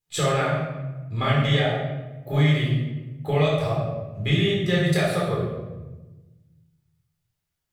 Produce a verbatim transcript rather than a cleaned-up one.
ଚଣା, ମାଣ୍ଡିଆ, କୁଇରି, କୋଳଥ, ବିରି ଇତ୍ୟାଦି ଚାଷ କରୁ ।